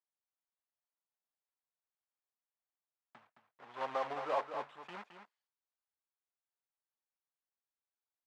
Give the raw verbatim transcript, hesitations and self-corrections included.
O zaman ben bunu bir aklıma tutayım.